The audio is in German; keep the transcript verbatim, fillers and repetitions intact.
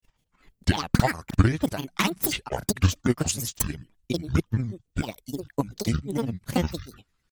Der Park bildet ein einzigartiges Ökosystem inmitten der ihn umgebenden Prärie.